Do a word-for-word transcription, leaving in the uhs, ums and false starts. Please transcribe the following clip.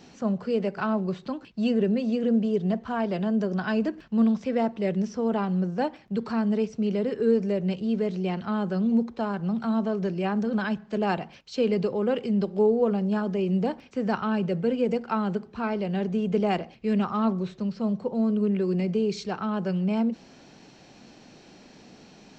Soňky edek awgustyň ýigirmi ýigirmi birine paýlanandygyny aýdyp, munyň sebäplerini soranmyzda dukan resmileri özlerine iýberilýän azyň mukdarynyň azaldylýandygyny aýtdylar. Şeýle-de olar indi gowy bolan ýagdaýynda size aýda bir gedek azyk paýlanar diýdiler. Ýöne awgustyň soňky on günlügine değişli azyň näme